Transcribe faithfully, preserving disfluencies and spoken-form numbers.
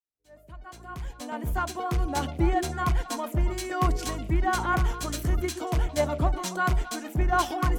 Alles abbauen nach Vietnam, du machst Video, ich lehn wieder ab. Und das Risiko, leerer Kontostand, würde es wiederholen.